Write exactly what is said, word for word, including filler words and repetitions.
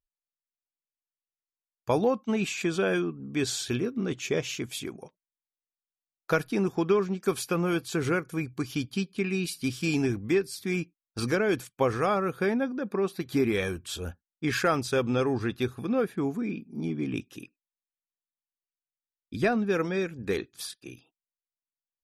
Полотна исчезают бесследно чаще всего. Картины художников становятся жертвой похитителей, стихийных бедствий, сгорают в пожарах, а иногда просто теряются, и шансы обнаружить их вновь, увы, невелики. Ян Вермеер Дельфский.